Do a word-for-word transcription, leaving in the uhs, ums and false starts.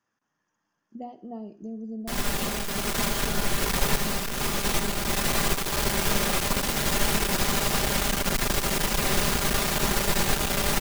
That night there was another